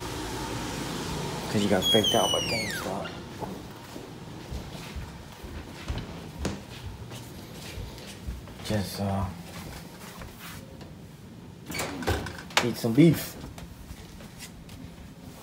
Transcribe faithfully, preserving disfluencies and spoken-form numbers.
Because you got faked out by GameStop. Just, uh, eat some beef.